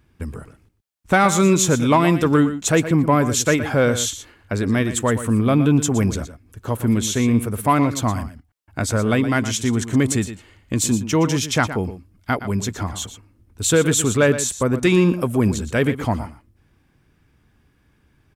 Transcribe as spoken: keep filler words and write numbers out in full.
Thousands had lined the route taken by the state hearse as it made its way from London to Windsor. The coffin was seen for the final time as Her late Majesty was committed in St George's Chapel at Windsor Castle. The service was led by the Dean of Windsor, David Connor.